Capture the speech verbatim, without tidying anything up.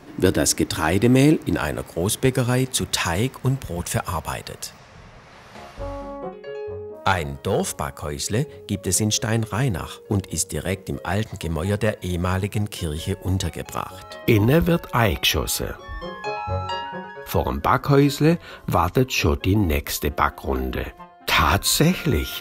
wird das Getreidemehl in einer Großbäckerei zu Teig und Brot verarbeitet. Ein Dorfbackhäusle gibt es in Steinrheinach und ist direkt im alten Gemäuer der ehemaligen Kirche untergebracht. Innen wird eingeschossen. Vor dem Backhäusle wartet schon die nächste Backrunde. Tatsächlich,